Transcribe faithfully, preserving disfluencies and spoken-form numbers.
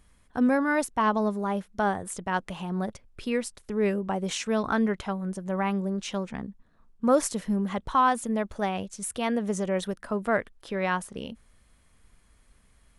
A murmurous babble of life buzzed about the hamlet, pierced through by the shrill undertones of the wrangling children, most of whom had paused in their play to scan the visitors with covert curiosity.